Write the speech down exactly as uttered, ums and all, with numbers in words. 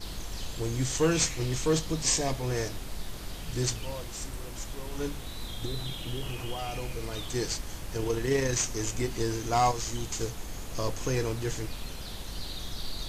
when you first when you first put the sample in, this bar, you see what I'm scrolling? This, this is wide open like this, and what it is is get is allows you to uh, play it on different